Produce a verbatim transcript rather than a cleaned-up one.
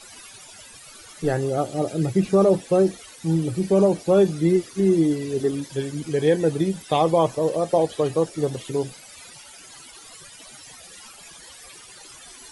يعني ما فيش ولا اوفسايد، ما فيش ولا اوفسايد دي لل- لل- لريال مدريد بتاع اربع اربع اوفسايدات لبرشلونه.